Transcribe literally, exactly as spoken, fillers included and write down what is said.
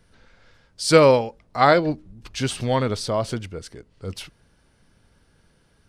So I w- just wanted a sausage biscuit. That's